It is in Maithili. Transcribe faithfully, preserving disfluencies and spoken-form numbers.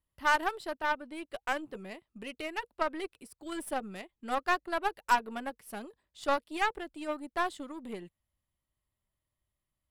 अठारहम शताब्दीक अन्तमे ब्रिटेनक पब्लिक स्कूलसबमे नौका क्लबक आगमनक सङ्ग शौकिया प्रतियोगिता शुरू भेल।